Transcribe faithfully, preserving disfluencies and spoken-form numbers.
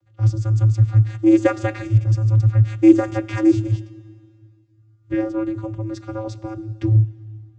Was ist ein Samstagfall? Nee, Samstag kann ich nicht, was ist ein Sonntagfall? Nee, Sonntag kann ich nicht. Wer soll den Kompromiss gerade ausbaden? Du.